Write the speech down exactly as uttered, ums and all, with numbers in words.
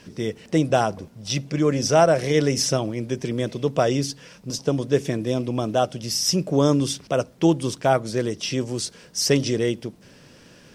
tem dado de priorizar a reeleição em detrimento do país, nós estamos defendendo um mandato de cinco anos para todos os cargos eletivos sem direito.